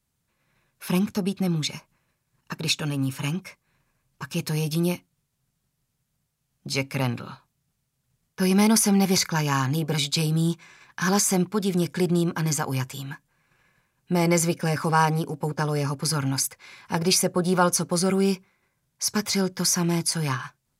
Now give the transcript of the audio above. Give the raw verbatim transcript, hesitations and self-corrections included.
Frank to být nemůže. A když to není Frank, pak je to jedině... Jack Randall. To jméno jsem nevyřkla já, nýbrž Jamie, hlasem podivně klidným a nezaujatým. Mé nezvyklé chování upoutalo jeho pozornost a když se podíval, co pozoruji, spatřil to samé, co já.